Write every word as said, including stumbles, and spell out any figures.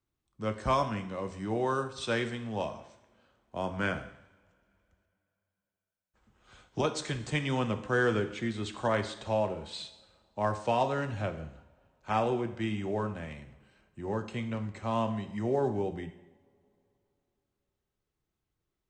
the coming of your saving love. Amen. Let's continue in the prayer that Jesus Christ taught us. Our Father in heaven, hallowed be your name. Your kingdom come, your will be